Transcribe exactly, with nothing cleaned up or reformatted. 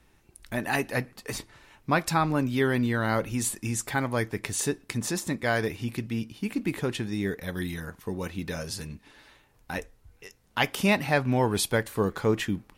And I, I, Mike Tomlin, year in, year out, he's he's kind of like the cons- consistent guy that he could be. He could be coach of the year every year for what he does. And I I can't have more respect for a coach who